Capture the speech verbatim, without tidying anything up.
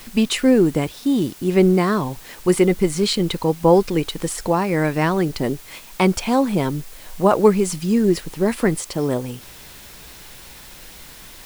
be true that he, even now, was in a position to go boldly to the Squire of Allington and tell him what were his views with reference to Lily.